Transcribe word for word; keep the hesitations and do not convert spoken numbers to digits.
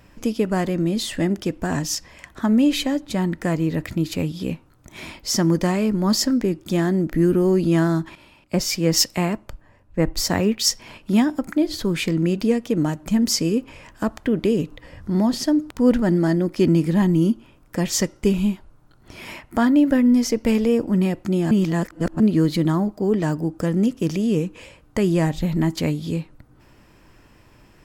व्यक्ति के बारे में स्वयं के पास हमेशा जानकारी रखनी चाहिए। समुदाय मौसम विज्ञान ब्यूरो या S C S app, websites या अपने सोशल मीडिया के माध्यम से अप टू डेट मौसम पूर्वानुमानों की निगरानी कर सकते हैं। पानी बढ़ने से पहले उन्हें अपनी इलाका योजनाओं को लागू करने के लिए तैयार रहना चाहिए।